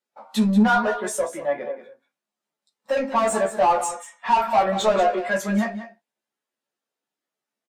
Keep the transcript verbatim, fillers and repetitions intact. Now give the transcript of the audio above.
Do not let yourself be negative. Think positive thoughts, have fun, enjoy life, because when you